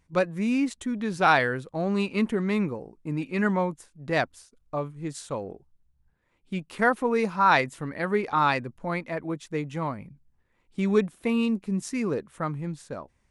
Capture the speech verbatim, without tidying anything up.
But these two desires only intermingle in the innermost depths of his soul. He carefully hides from every eye the point at which they join. He would fain conceal it from himself.